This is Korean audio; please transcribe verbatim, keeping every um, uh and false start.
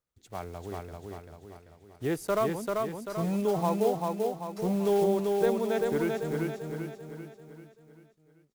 말라고 말라고 말라고 옛사람은, 옛사람은 분노하고 하고 분노 때문에 들을 들을